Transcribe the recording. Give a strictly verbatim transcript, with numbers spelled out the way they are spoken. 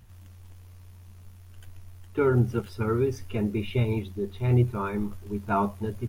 Terms of service can be changed at any time without notification.